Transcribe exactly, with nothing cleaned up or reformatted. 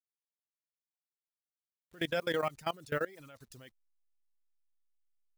Pretty Deadly are on commentary in an effort to make